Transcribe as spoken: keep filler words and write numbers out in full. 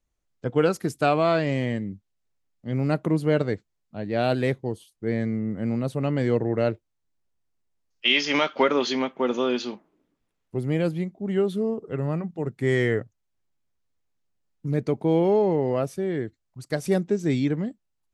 ¿Te acuerdas que estaba en, en una Cruz Verde, allá lejos, en, en una zona medio rural? Sí, sí me acuerdo, sí me acuerdo de eso. Pues mira, es bien curioso, hermano, porque me tocó hace, pues casi antes de irme.